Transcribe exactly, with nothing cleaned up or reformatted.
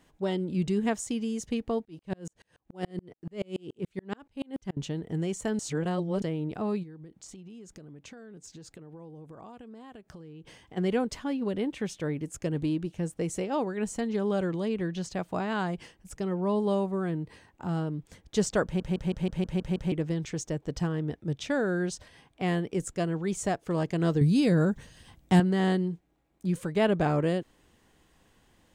when you do have C Ds, people, because when they, if you're not paying attention and they censor it out saying, oh, your C D is going to mature and it's just going to roll over automatically, and they don't tell you what interest rate it's going to be because they say, oh, we're going to send you a letter later, just F Y I, it's going to roll over and um, just start pay, pay, pay, pay, pay, pay, pay, pay of interest at the time it matures, and it's going to reset for like another year, and then you forget about it.